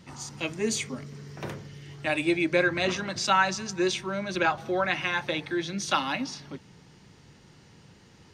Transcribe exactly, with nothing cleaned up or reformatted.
of this room. Now, to give you better measurement sizes, this room is about four and a half acres in size.